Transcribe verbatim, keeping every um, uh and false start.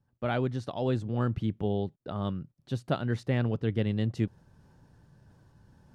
but I would just always warn people um, just to understand what they're getting into.